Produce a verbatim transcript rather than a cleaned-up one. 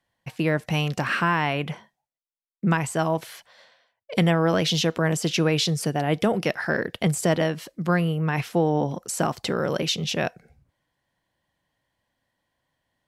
fear of pain to hide myself in a relationship or in a situation so that I don't get hurt instead of bringing my full self to a relationship.